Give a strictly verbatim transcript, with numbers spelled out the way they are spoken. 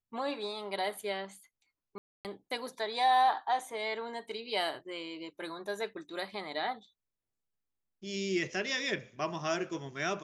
Muy bien, gracias. ¿Te gustaría hacer una trivia de, de preguntas de cultura general? Y estaría bien, vamos a ver cómo me va.